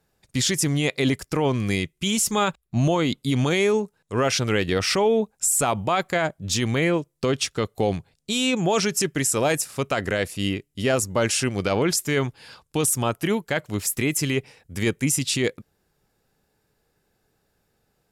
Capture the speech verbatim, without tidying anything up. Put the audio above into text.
Пишите мне электронные письма. Мой имейл russian radio show собака gmail точка ком. И можете присылать фотографии. Я с большим удовольствием посмотрю, как вы встретили две тысячи